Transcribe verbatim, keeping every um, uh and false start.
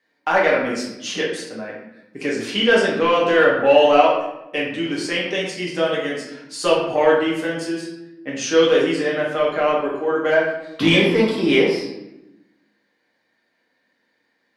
I gotta make some chips tonight because if he doesn't go out there and ball out and do the same things he's done against subpar defenses and show that he's an N F L caliber quarterback. Do you think he is?